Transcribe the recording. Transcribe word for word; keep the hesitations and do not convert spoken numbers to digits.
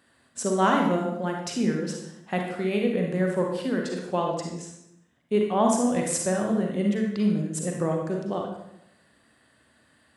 Saliva, like tears, had creative and therefore curative qualities. It also expelled and injured demons and brought good luck.